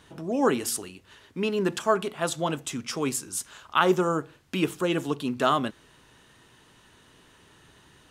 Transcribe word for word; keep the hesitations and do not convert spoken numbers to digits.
uproariously, meaning the target has one of two choices. Either be afraid of looking dumb and